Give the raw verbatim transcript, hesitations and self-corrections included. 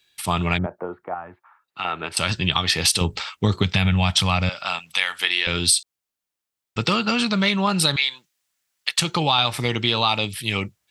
fun when I met those guys. Um, and so I, you know, obviously I still work with them and watch a lot of um, their videos. But those, those are the main ones. I mean, it took a while for there to be a lot of, you know,